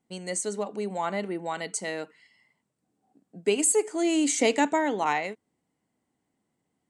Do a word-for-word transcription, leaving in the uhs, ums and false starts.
I mean, this was what we wanted. We wanted to basically shake up our lives.